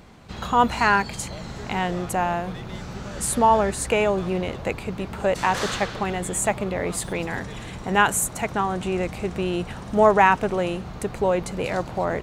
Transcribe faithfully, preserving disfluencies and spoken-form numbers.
compact and uh, smaller scale unit that could be put at the checkpoint as a secondary screener. And that's technology that could be more rapidly deployed to the airport.